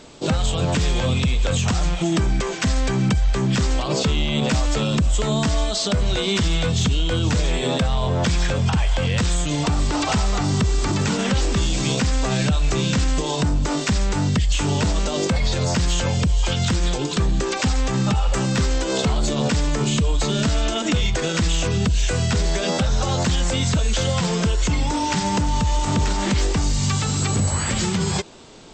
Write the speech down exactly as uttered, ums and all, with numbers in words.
打算给我你的全部，放弃了整座森林，只为了一颗爱耶稣。让你明白，让你懂，说到才相厮守，最头痛。朝朝不守着一棵树，不敢担保自己承受得住。